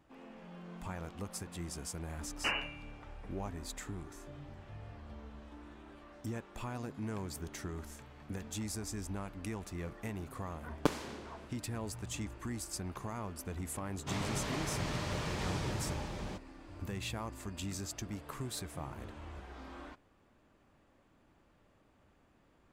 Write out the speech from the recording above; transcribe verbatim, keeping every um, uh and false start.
Pilate looks at Jesus and asks, "What is truth?" Yet Pilate knows the truth, that Jesus is not guilty of any crime. He tells the chief priests and crowds that he finds Jesus innocent, but they don't listen. They shout for Jesus to be crucified.